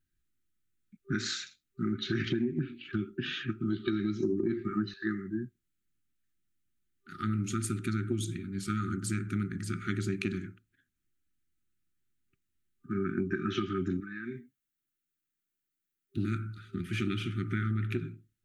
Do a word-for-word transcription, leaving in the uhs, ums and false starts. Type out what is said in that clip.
بس ما عملتش حاجة تانية. عملت كذا جزء ووقف، ما عملتش حاجة بعدين. عمل مسلسل كذا جزء يعني سبع أجزاء تمن أجزاء حاجة زي كده يعني. أنت أشرف عبد الباقي يعني؟ لا مفيش إلا أشرف عبد الباقي عمل كده.